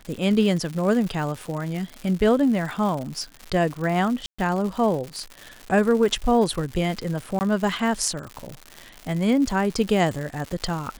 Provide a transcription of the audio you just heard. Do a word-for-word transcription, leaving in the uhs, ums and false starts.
The Indians of Northern California, in building their homes, dug round, shallow holes, over which poles were bent in the form of a half circle, and then tied together at the top.